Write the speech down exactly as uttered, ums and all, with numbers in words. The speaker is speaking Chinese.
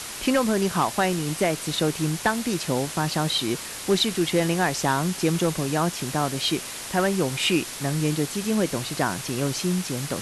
听众朋友你好，欢迎您再次收听当地球发烧时，我是主持人林尔翔。节目中朋友邀请到的是台湾永续能源基金会董事长简佑新简董